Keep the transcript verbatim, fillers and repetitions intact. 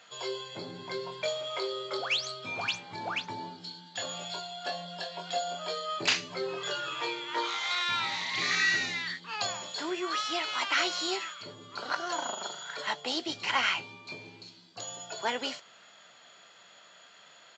Do you hear what I hear? Oh, a baby cry. Well, we